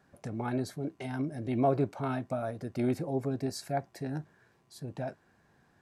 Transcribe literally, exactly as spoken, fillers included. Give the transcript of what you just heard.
the minus one m and be multiplied by the derivative over this factor. So that